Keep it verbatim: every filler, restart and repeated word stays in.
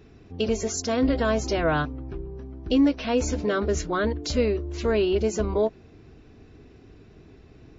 It is a standardized error. In the case of numbers one, two, three, it is a more